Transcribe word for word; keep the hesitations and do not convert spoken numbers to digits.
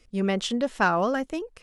You mentioned a fowl, I think?